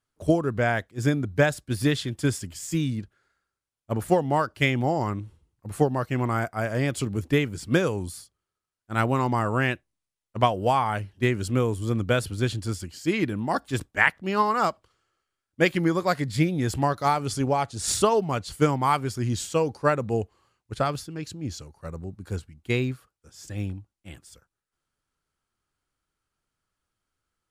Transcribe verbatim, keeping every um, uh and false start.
quarterback is in the best position to succeed. Uh, before Mark came on, before Mark came on, I, I answered with Davis Mills, and I went on my rant about why Davis Mills was in the best position to succeed, and Mark just backed me on up, making me look like a genius. Mark obviously watches so much film. Obviously, he's so credible, which obviously makes me so credible because we gave the same answer.